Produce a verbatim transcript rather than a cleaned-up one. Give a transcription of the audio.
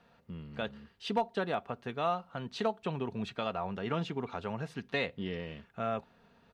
음. 그러니까 십억짜리 아파트가 한 칠억 정도로 공시가가 나온다. 이런 식으로 가정을 했을 때 예. 어,